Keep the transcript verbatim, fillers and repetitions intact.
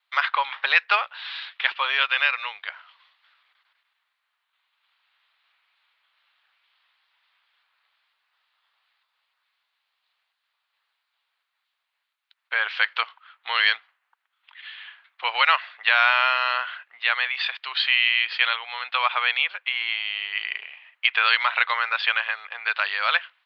más completo que has podido tener nunca. Perfecto, muy bien. Pues bueno, ya, ya me dices tú si, si en algún momento vas a venir y, y te doy más recomendaciones en, en detalle, ¿vale?